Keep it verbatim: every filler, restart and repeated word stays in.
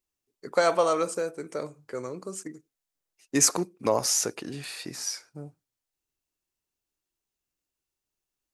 Qual é a palavra certa, então? Que eu não consigo. Escu... Nossa, que difícil.